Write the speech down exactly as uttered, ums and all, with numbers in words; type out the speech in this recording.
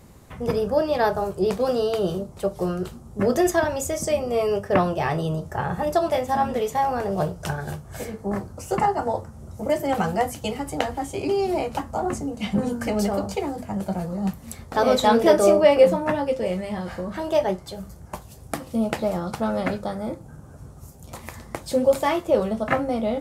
근데 리본이라던 리본이 조금 모든 사람이 쓸 수 있는 그런 게 아니니까 한정된 사람들이 사용하는 거니까. 그리고 쓰다가 뭐 오래 쓰면 망가지긴 하지만 사실 일, 이 회에 딱 떨어지는 게 아니기 때문에 그쵸. 쿠키랑은 다르더라고요. 나도 네, 남편 친구에게 선물하기도 애매하고 한계가 있죠. 네, 그래요. 그러면 일단은 중고 사이트에 올려서 판매를